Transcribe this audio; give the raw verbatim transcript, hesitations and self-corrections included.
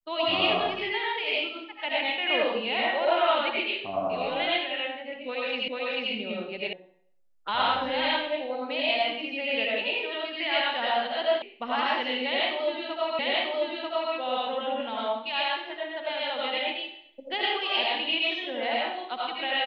तो ये सब हाँ, चीजें ना एक दूसरे से कनेक्टेड होती है और लॉजिक नहीं होती, हाँ, ऑनलाइन पेमेंट जैसे कोई चीज कोई चीज नहीं होती है। देखो आप जो है अपने फोन में ऐसी चीजें ही रखें जो चीजें आप चाहते, अगर बाहर चले जाए तो भी उसका कोई है तो भी उसका कोई प्रॉब्लम ना हो, क्योंकि आज के समय समय ऐसा हो गया ना कि अगर कोई एप्लीकेशन जो है वो आपकी